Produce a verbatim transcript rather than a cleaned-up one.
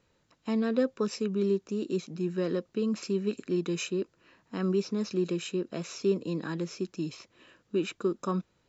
another possibility is developing civic leadership and business leadership as seen in other cities which could com